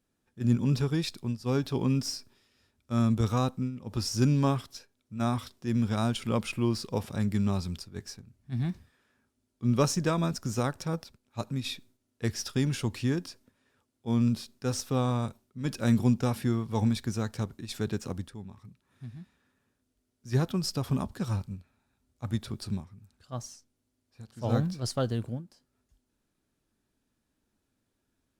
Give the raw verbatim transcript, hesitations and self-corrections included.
in den Unterricht und sollte uns äh, beraten, ob es Sinn macht, nach dem Realschulabschluss auf ein Gymnasium zu wechseln. Mhm. Und was sie damals gesagt hat, hat mich extrem schockiert. Und das war mit ein Grund dafür, warum ich gesagt habe, ich werde jetzt Abitur machen. Mhm. Sie hat uns davon abgeraten, Abitur zu machen. Krass. Sie hat warum? Gesagt, was war der Grund?